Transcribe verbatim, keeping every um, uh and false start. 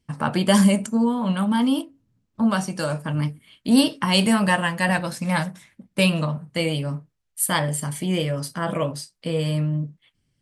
las papitas de tubo, unos maní, un vasito de Fernet. Y ahí tengo que arrancar a cocinar. Tengo, te digo, salsa, fideos, arroz, em,